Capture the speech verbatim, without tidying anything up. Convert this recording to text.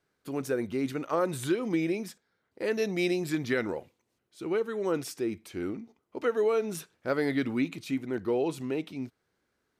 influence that engagement on Zoom meetings and in meetings in general. So everyone stay tuned. Hope everyone's having a good week, achieving their goals, making